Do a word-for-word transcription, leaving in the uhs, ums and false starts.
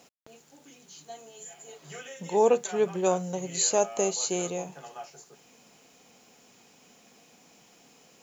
город влюбленных десятая серия